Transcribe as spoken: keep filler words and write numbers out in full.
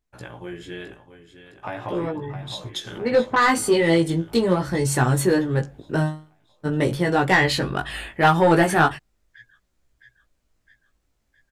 奖，或者是或者是排好排好行程。那个发行人已经定了很详细的什么，嗯、呃、每天都要干什么，然后我在想。